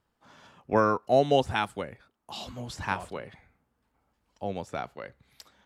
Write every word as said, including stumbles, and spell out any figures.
We're almost halfway. Almost halfway. Almost halfway.